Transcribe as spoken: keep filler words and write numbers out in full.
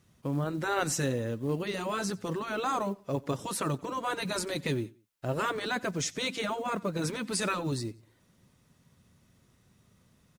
قومندان صاحب هغوی یوازې پر لویو لارو او پخو سړکونو باندې ګزمې کوي. هغه مې لکه په شپې کې یو وار په ګزمې پسې راوځي.